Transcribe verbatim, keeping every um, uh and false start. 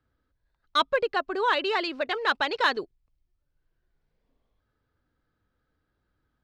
అప్పటికప్పుడు ఐడియాలు ఇవ్వటం నా పని కాదు.